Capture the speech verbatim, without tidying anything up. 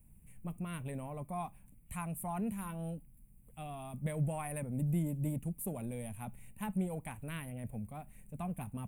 มากๆเลยเนาะแล้วก็ทางฟรอนต์ทางเอ่อเบลบอยอะไรแบบนี้ดีดีทุกส่วนเลยครับถ้ามีโอกาสหน้ายังไงผมก็จะต้องกลับมา